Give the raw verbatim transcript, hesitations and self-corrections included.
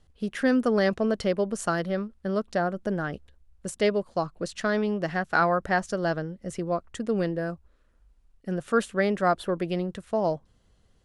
He trimmed the lamp on the table beside him and looked out at the night. The stable clock was chiming the half hour past eleven as he walked to the window, and the first raindrops were beginning to fall.